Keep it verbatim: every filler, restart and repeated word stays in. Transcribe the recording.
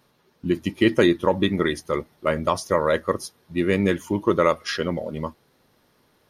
L'etichetta di Throbbing Gristle, la Industrial Records, divenne il fulcro della scena omonima.